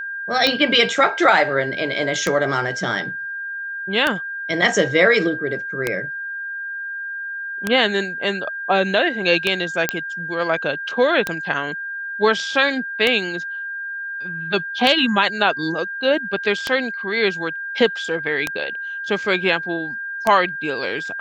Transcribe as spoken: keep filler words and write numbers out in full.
Well, you can be a truck driver in, in, in a short amount of time. Yeah. And that's a very lucrative career. Yeah, and then and another thing again is like it's we're like a tourism town where certain things the pay might not look good, but there's certain careers where tips are very good. So for example, car dealers.